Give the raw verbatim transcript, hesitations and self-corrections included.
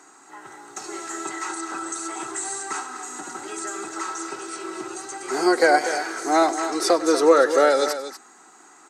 Okay, well, something's worked, right? Let's